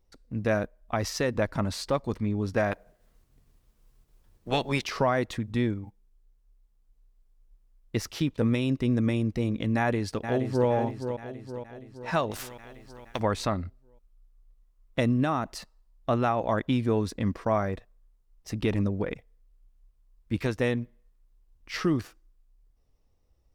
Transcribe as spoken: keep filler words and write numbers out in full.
that I said that kind of stuck with me was that what we try to do is keep the main thing the main thing, and that is the that overall, is the, that is the, overall that is the, health is the, of our son, and not allow our egos and pride to get in the way, because then truth